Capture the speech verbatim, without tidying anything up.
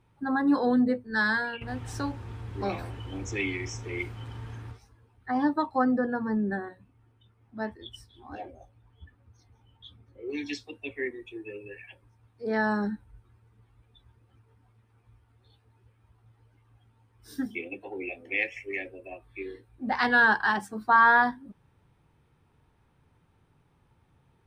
Naman you owned it na. That's so ugh. Yeah, once a year stay. I have a condo naman na, but it's small. Yeah. We just put the furniture there. Yeah. Yeah, ano pa kulang? Ref, we have a vacuum. The ano, uh, sofa.